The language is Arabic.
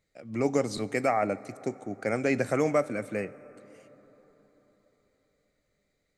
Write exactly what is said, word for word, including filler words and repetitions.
بلوجرز وكده على التيك توك والكلام ده، يدخلوهم بقى في الافلام.